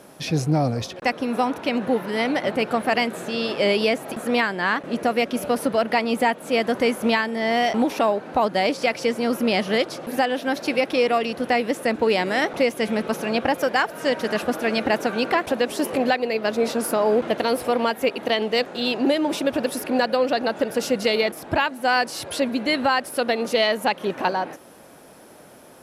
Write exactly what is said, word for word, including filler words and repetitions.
się znaleźć. Takim wątkiem głównym tej konferencji jest zmiana i to, w jaki sposób organizacje do tej zmiany muszą podejść, jak się z nią zmierzyć, w zależności w jakiej roli tutaj występujemy, czy jesteśmy po stronie pracodawcy, czy też po stronie pracownika. Przede wszystkim dla mnie najważniejsze są te transformacje i trendy i my musimy przede wszystkim nadążać nad tym, co się dzieje, sprawdzać, przewidywać, co będzie za kilka lat.